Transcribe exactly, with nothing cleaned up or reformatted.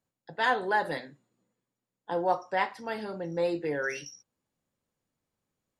About eleven, I walked back to my home in Mayberry.